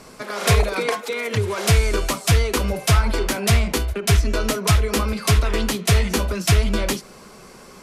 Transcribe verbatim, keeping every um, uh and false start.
Lo pasé como Fangio, gané representando el barrio, mami J veintitrés. No pensé ni avisé.